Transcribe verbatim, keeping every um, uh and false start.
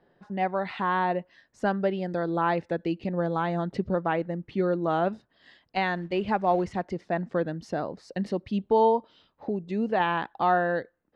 never had somebody in their life that they can rely on to provide them pure love, and they have always had to fend for themselves. And so people who do that are